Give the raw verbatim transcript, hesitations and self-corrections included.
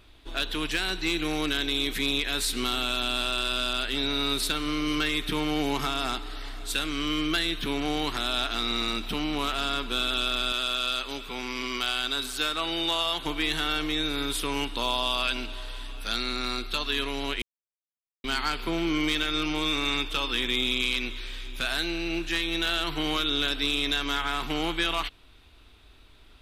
أتجادلونني في أسماء سميتموها سميتموها أنتم وآباؤكم ما نزل الله بها من سلطان فانتظروا معكم من المنتظرين فأنجيناه والذين معه برحمة